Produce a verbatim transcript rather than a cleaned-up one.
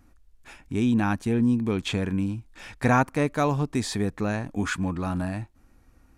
Její nátělník byl černý, krátké kalhoty světlé, už modlané,